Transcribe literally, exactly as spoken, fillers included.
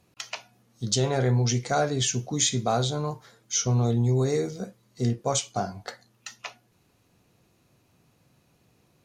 I generi musicali su cui si basano sono il new wave e il post-punk.